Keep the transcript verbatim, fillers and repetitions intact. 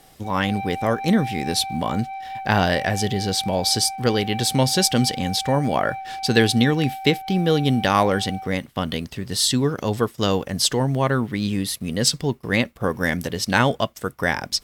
line with our interview this month, uh, as it is a small related to small systems and stormwater. So there's nearly fifty million dollars in grant funding through the Sewer Overflow and Stormwater Reuse Municipal Grant Program that is now up for grabs.